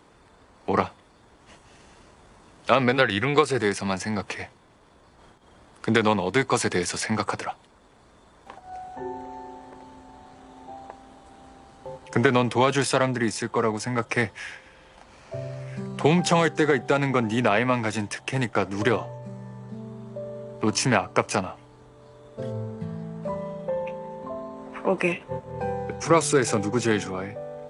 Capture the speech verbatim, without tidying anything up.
오라. 난 맨날 잃은 것에 대해서만 생각해. 근데 넌 얻을 것에 대해서 생각하더라. 근데 넌 도와줄 사람들이 있을 거라고 생각해. 도움 청할 때가 있다는 건 네 나이만 가진 특혜니까 누려. 놓치면 아깝잖아. 그러게. 프라스에서 누구 제일 좋아해?